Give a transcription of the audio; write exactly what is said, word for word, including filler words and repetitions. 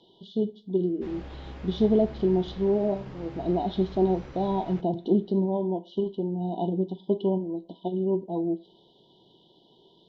مبسوط بال... بشغلك في المشروع، وبقالنا آخر سنة وبتاع. أنت بتقولت إن هو مبسوط إن قربت الخطوة من التخرج، أو